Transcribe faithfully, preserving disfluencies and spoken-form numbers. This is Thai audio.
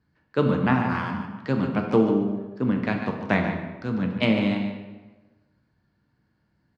ก็เหมือนหน้าร้านก็เหมือนประตูก็เหมือนการตกแต่งก็เหมือนแอร์